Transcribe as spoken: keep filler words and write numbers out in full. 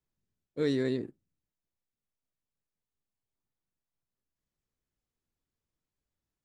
Uy, uy, uy.